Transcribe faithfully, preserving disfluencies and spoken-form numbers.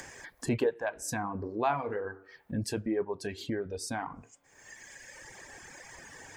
to get that sound louder and to be able to hear the sound.